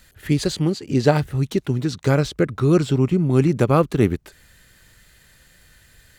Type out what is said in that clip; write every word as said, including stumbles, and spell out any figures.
فیسس منٛز اضافہٕ ہیٚکہ تہنٛدس گرس پیٹھ غیر ضروری مٲلی دباو ترٛٲوتھ۔